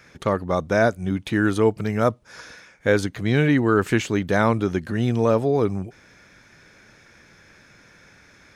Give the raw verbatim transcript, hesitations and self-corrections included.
Talk about that. New tiers opening up. As a community, we're officially down to the green level, and